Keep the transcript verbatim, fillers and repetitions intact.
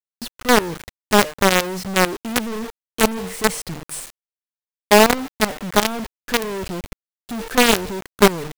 proved that there is no evil in existence. All that God created, He created good.